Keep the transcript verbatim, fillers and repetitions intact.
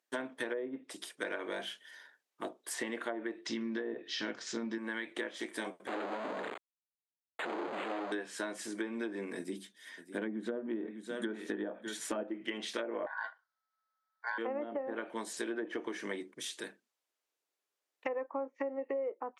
Ben Pera'ya gittik beraber. Hat, seni kaybettiğimde şarkısını dinlemek gerçekten Pera'dan güzeldi. Sensiz Beni de dinledik. Pera güzel bir güzel gösteri bir yapmış. Gösteri. Sadece gençler var. Evet, evet. Pera konseri de çok hoşuma gitmişti. Pera konserini de